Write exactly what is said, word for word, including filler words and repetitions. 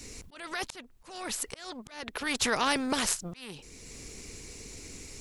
What a wretched, coarse, ill-bred creature I must be!